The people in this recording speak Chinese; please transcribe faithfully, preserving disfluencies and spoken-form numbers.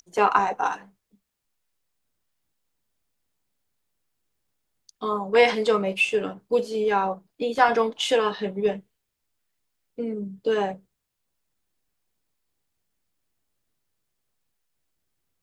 比较爱吧。嗯，我也很久没去了，估计要印象中去了很远。嗯，对。